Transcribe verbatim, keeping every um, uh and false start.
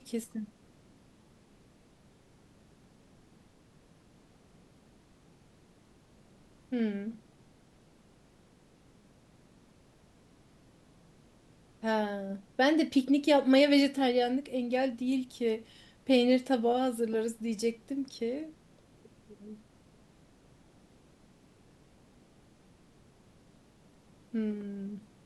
Kesin. Hmm. Ha. Ben de piknik yapmaya vejetaryenlik engel değil ki. Peynir tabağı hazırlarız diyecektim ki. Hmm.